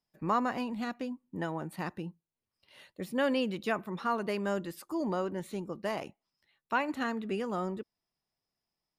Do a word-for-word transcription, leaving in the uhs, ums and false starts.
If mama ain't happy, no one's happy. There's no need to jump from holiday mode to school mode in a single day. Find time to be alone to